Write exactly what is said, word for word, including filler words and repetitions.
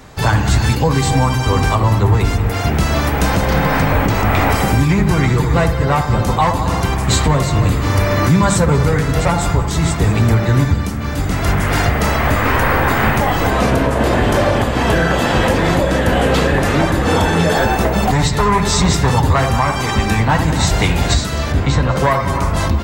Time should be always monitored along the way. Delivery of live tilapia to outlet is twice a week. You must have a very good transport system in your delivery. The storage system of live market in the United States is an aquarium.